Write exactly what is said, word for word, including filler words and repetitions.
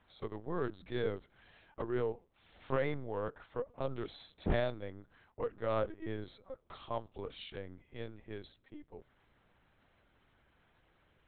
So the words give a real framework for understanding what God is accomplishing in His people.